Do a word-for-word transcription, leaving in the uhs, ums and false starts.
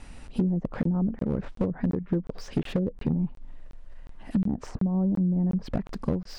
He has a chronometer worth four hundred rubles. He showed it to me. And that small young man in spectacles